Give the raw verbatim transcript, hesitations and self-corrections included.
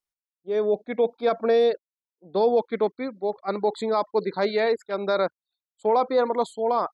ये walkie talkie अपने दो वॉकी टॉकी अनबॉक्सिंग आपको दिखाई है। इसके अंदर सोलह पेयर मतलब सोलह